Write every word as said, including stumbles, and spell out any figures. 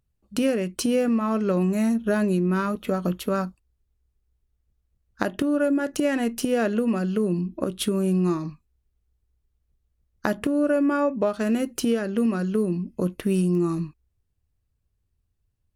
Diere tye ma olunge rangi ma ocwak ocwak. Ature ma tyene tye alum alum ocung i ngom. Ature ma obokene tye alum alum otwi i ngom.